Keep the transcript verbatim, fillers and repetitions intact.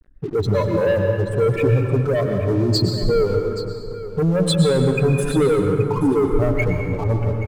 It was not long before she had forgotten her recent perils, and once more became filled with cruel passion for Hunter.